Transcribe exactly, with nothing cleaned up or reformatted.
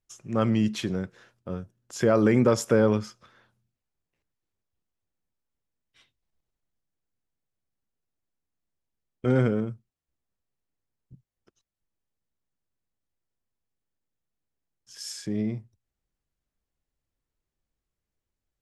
na Meet, né? Ah, ser além das telas. Aham. Sim.